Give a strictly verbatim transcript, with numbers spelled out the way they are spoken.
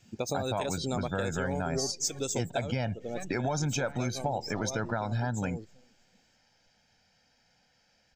Une personne en détresse ou une embarcation ou autre type de sauvetage. Again, it wasn't JetBlue's fault. It was their ground handling.